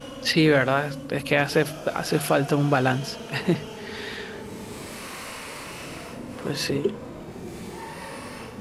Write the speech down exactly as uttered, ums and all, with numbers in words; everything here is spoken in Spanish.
Sí, verdad, es que hace, hace falta un balance. Pues sí.